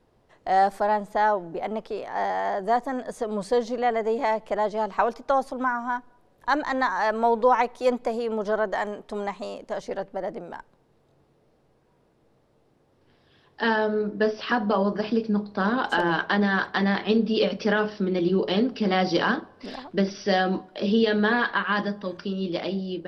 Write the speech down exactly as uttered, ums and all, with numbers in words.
فرنسا، بأنك ذاتا مسجلة لديها كلا جهة، هل حاولت التواصل معها أم أن موضوعك ينتهي مجرد أن تمنحي تأشيرة بلد ما؟ بس حابة أوضح لك نقطة. أنا أنا عندي اعتراف من اليو إن كلاجئة، بس هي ما أعادت توطيني لأي